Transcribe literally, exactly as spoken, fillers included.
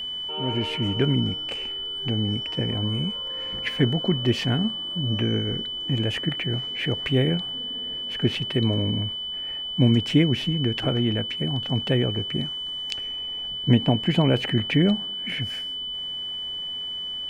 Moi, je suis Dominique, Dominique Tavernier. Je fais beaucoup de dessins de, et de la sculpture sur pierre, parce que c'était mon, mon métier aussi, de travailler la pierre en tant que tailleur de pierre. M'étant plus dans la sculpture, je,